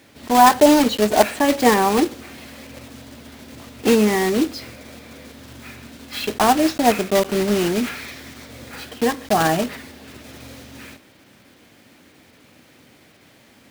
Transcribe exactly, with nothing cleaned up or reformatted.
flapping, and she was upside down. And she obviously has a broken wing. She can't fly.